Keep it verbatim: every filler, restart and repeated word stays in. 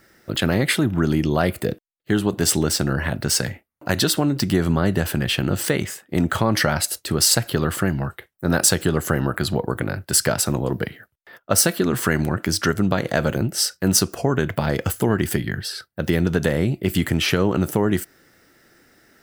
and I actually really liked it. Here's what this listener had to say. I just wanted to give my definition of faith in contrast to a secular framework. And that secular framework is what we're going to discuss in a little bit here. A secular framework is driven by evidence and supported by authority figures. At the end of the day, if you can show an authority